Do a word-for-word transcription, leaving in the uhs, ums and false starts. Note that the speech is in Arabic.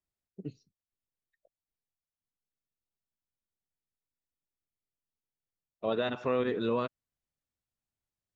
هو ده انا فراوي اللي هو